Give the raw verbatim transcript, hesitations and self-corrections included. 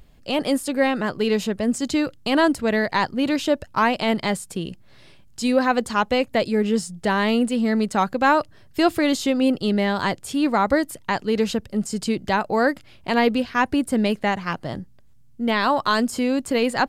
and Instagram at Leadership Institute, and on Twitter at Leadership I N S T. Do you have a topic that you're just dying to hear me talk about? Feel free to shoot me an email at t roberts at leadership institute dot org, and I'd be happy to make that happen. Now, on to today's episode.